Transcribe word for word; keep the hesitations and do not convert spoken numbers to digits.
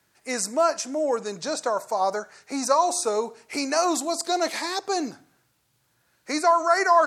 is much more than just our Father. He's also, He knows what's going to happen. He's our radar